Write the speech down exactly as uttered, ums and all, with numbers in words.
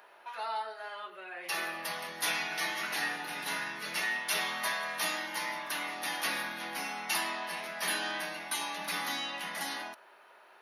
all over you.